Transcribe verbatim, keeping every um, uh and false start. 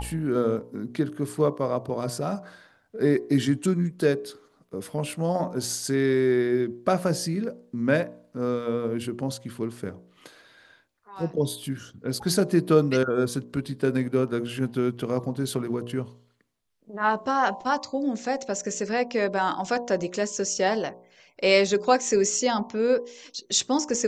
battu euh, quelques fois par rapport à ça et, et j'ai tenu tête. Euh, franchement, c'est pas facile, mais euh, je pense qu'il faut le faire. Qu'en Ouais. penses-tu? Est-ce que ça t'étonne, Mais euh, cette petite anecdote là, que je viens de te, te raconter sur les voitures? bah, pas, pas trop en fait, parce que c'est vrai que ben en fait, tu as des classes sociales et je crois que c'est aussi un peu, je je pense que c'est